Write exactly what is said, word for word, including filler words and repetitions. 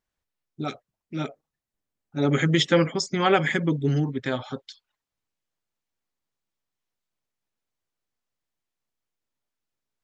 لا لا، انا ما بحبش تامر حسني ولا بحب الجمهور بتاعه حتى.